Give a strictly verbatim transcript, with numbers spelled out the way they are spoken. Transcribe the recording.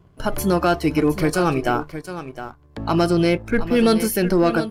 파트너가 되기로 결정합니다. 아마존의 풀필먼트 센터와 같은